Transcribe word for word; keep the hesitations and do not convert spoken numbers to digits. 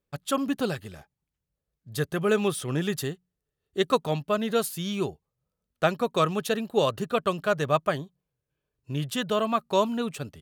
ଆଚମ୍ବିତ ଲାଗିଲା, ଯେତେବେଳେ ମୁଁ ଶୁଣିଲି ଯେ ଏକ କମ୍ପାନୀର ସି ଇ ଓ ତାଙ୍କ କର୍ମଚାରୀଙ୍କୁ ଅଧିକ ଟଙ୍କା ଦେବା ପାଇଁ ନିଜେ ଦରମା କମ୍ ନେଉଛନ୍ତି।